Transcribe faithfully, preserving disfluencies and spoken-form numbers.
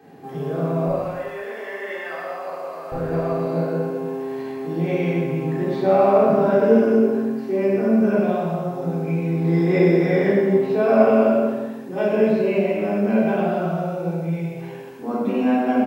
मोतियां